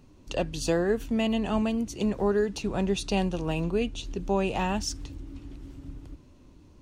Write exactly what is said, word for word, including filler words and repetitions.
observe men and omens in order to understand the language? The boy asked.